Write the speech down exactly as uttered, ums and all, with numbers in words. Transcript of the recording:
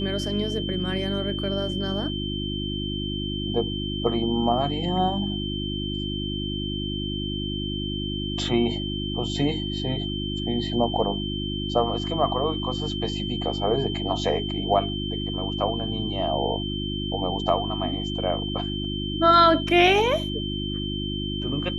¿Primeros años de primaria no recuerdas nada? De primaria... Sí, pues sí, sí, sí, sí me acuerdo. O sea, es que me acuerdo de cosas específicas, ¿sabes? De que no sé, que igual, de que me gustaba una niña o, o me gustaba una maestra. No, ¿qué? ¿Tú nunca